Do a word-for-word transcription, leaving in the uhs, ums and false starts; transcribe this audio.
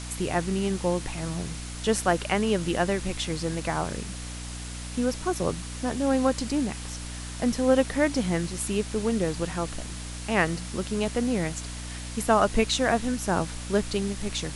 It's the ebony and gold paneling, just like any of the other pictures in the gallery. He was puzzled, not knowing what to do next, until it occurred to him to see if the windows would help him, and, looking at the nearest, he saw a picture of himself lifting the picture